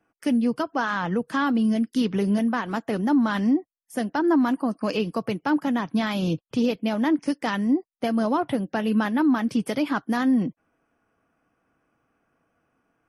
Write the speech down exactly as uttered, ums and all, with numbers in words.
ขึ้นอยู่กับว่าลูกค้ามีเงินกีบหรือเงินบาทมาเติมน้ำมันซึ่งปั๊มน้ำมันของตัวเองก็เป็นปั๊มขนาดใหญ่ที่เฮ็ดแนวนั้นคือกันแต่เมื่อว่าถึงปริมาณน้ำมันที่จะได้รับนั้น